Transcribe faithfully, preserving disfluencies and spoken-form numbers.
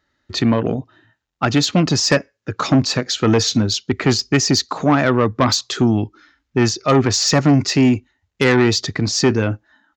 model, I just want to set the context for listeners because this is quite a robust tool. There's over seventy areas to consider